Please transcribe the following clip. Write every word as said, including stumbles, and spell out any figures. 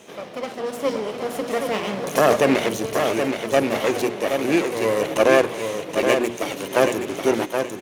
كده خلاص الكاف اترفع عنده. اه تم حفظ التحقيق، تم حفظ التحقيق قرار لجنة تحقيقات الدكتور مقاتل